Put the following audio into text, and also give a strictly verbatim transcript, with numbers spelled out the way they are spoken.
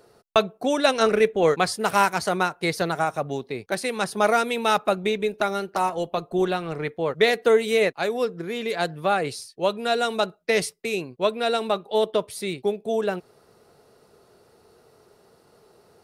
Pag kulang ang report, mas nakakasama kaysa nakakabuti. Kasi mas maraming mapagbibintangan tao pag kulang ang report. Better yet, I would really advise, wag na lang mag-testing, wag na lang mag-autopsy kung kulang.